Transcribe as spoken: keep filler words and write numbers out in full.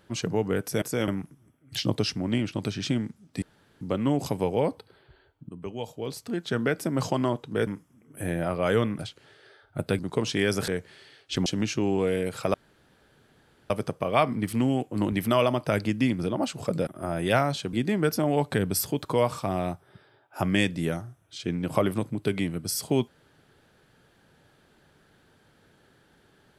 שבו בעצם שנות ה-שמונים, שנות ה-שישים, בנו חברות ברוח וול סטריט, שהן בעצם מכונות, בעצם הרעיון, אתה במקום שיהיה איזה, שמישהו חלב את הפרה, נבנו, נבנה עולם התאגידים, זה לא משהו חדש. היה שבגידים בעצם אמרו, אוקיי, בזכות כוח המדיה, שנוכל לבנות מותגים, ובזכות